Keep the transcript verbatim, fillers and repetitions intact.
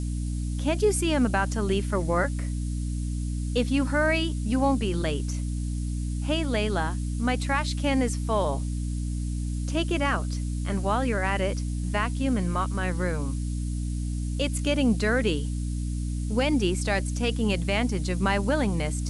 Can't you see I'm about to leave for work? If you hurry, you won't be late. Hey Layla, my trash can is full. Take it out, and while you're at it, vacuum and mop my room. It's getting dirty. Wendy starts taking advantage of my willingness to